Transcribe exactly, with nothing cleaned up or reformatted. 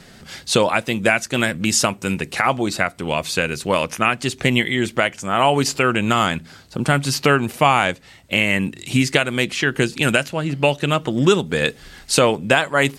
So I think that's going to be something the Cowboys have to offset as well. It's not just pin your ears back. It's not always third and nine. Sometimes it's third and five, and he's got to make sure because, you know, that's why he's bulking up a little bit. So that right